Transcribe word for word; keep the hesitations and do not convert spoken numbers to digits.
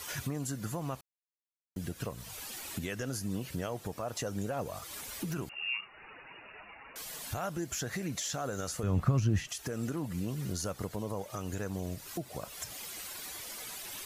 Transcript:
między dwoma do tronu. Jeden z nich miał poparcie admirała, drugi. Aby przechylić szale na swoją korzyść, ten drugi zaproponował Angremu układ.